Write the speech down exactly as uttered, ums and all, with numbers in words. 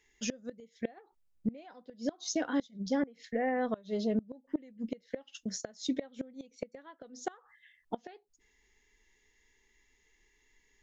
je veux des fleurs, mais en te disant, tu sais, ah, j'aime bien les fleurs, j'aime beaucoup les bouquets de fleurs, je trouve ça super joli, et cetera. Comme ça, en fait,